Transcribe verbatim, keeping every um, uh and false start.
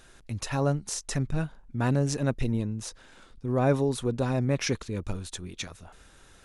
In talents, temper, manners, and opinions, the rivals were diametrically opposed to each other.